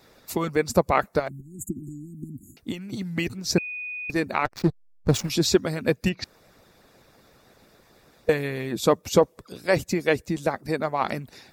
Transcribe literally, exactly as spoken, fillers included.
fået en venstreback, der er inde i midten af den akse, der synes jeg simpelthen, at Dix øh, så, så rigtig, rigtig langt hen ad vejen